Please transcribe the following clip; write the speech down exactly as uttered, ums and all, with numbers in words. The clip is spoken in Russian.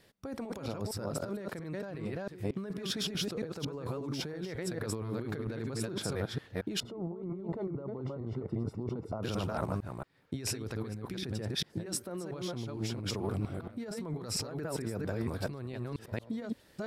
Поэтому, пожалуйста, оставляя комментарии, напишите, что это была лучшая лекция, которую вы когда-либо слышали, и что вы никогда больше не хотите слушать от жандарма. Если вы такое напишете, я стану вашим лучшим другом. Я смогу расслабиться и отдохнуть, но нет, я...